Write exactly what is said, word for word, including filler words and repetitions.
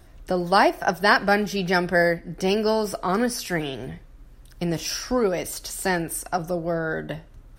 The life of that bungee jumper dangles on a string, in the truest sense of the word.